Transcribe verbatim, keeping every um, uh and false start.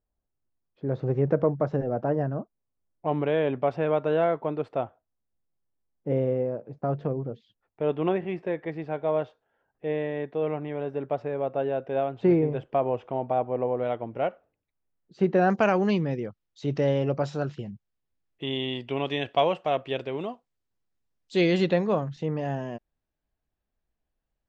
Lo suficiente para un pase de batalla, ¿no? Hombre, el pase de batalla, ¿cuánto está? Eh, está a ocho euros. Pero tú no dijiste que si sacabas eh, todos los niveles del pase de batalla te daban Sí, suficientes pavos como para poderlo volver a comprar. sí te dan para uno y medio, si te lo pasas al cien. ¿Y tú no tienes pavos para pillarte uno? Sí, sí tengo. Sí me,